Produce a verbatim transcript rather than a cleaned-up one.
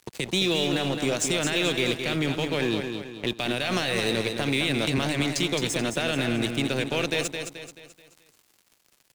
objetivo, una motivación, algo que les cambie un poco el, el panorama de, de lo que están viviendo. Hay más de mil chicos que se anotaron en distintos deportes.